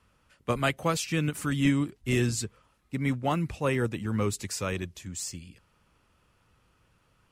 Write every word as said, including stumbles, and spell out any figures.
But my question for you is, give me one player that you're most excited to see.